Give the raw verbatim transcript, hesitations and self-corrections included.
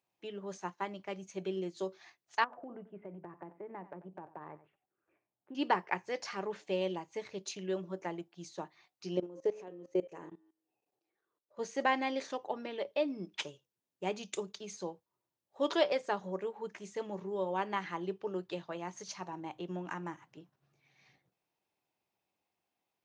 pele ho sa fane ka ditshebeletso tsa ho lokisa dibaka tsena tsa dipapadi. Ke dibaka tse tharo fela tse kgethilweng ho tla lokiswa dilemo tse hlano tse tlang. Ho se bana le tlhokomelo e ntle ya ditokiso ho tlo etsa hore ho tlise moruo wa naha le polokeho ya setjhaba maemong a mabe.